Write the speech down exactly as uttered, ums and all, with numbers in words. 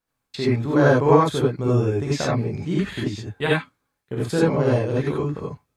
Tjen, du er bogaktuel med digtsamlingen Hipkrise. Ja. Kan du fortælle mig, hvad det går ud på?